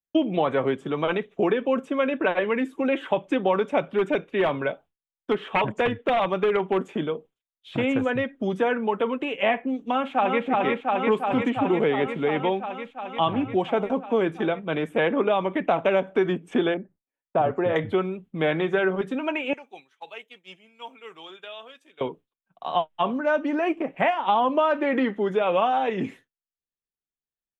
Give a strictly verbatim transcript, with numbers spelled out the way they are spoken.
খুব মজা হয়েছিল, মানে ফোরে পড়ছি মানে প্রাইমারি স্কুলের সবচেয়ে বড় ছাত্রছাত্রী আমরা, তো সব আচ্ছা দায়িত্ব আমাদের ওপর ছিল। সেই আচ্ছা আচ্ছা মানে পূজার মোটামুটি এক মাস আগে থেকে প্রস্তুতি শুরু হয়ে গেছিল, এবং আমি কোষাধ্যক্ষ হয়েছিলাম, মানে স্যার হলো আমাকে টাকা রাখতে দিচ্ছিলেন, আচ্ছা তারপরে আচ্ছা একজন ম্যানেজার হয়েছিল, মানে এরকম সবাইকে বিভিন্ন হলো রোল দেওয়া হয়েছিল। আ- আমরা বি লাইক, হ্যাঁ আমাদেরই পূজা ভাই।